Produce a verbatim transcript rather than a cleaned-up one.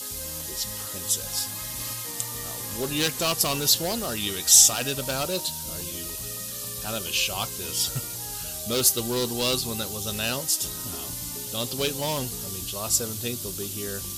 this princess. Uh, what are your thoughts on this one? Are you excited about it? Are you kind of as shocked as most of the world was when it was announced? Uh, don't have to wait long. I mean, July seventeenth will be here